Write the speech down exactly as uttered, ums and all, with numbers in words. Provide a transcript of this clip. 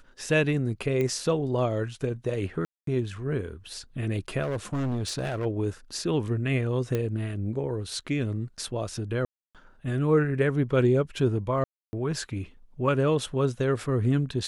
setting the case so large that they hurt his ribs, and a California saddle with silver nails and Angora skin suasadero, and ordered everybody up to the bar for whiskey. What else was there for him to